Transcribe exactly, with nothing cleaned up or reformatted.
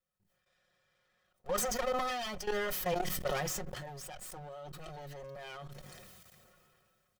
Wasn't ever my idea of faith, but I suppose that's the world we live in now.